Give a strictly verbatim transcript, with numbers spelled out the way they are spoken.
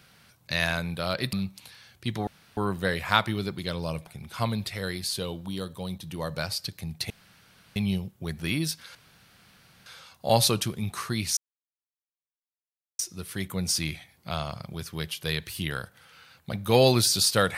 And uh, it, people were very happy with it. We got a lot of commentary, so we are going to do our best to continue with these. Also to increase the frequency uh, with which they appear. My goal is to start